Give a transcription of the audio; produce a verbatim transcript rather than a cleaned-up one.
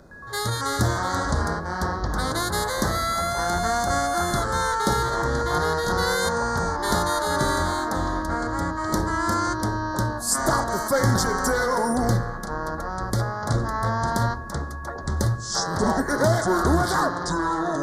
Stop the things you do. Stop the things you do.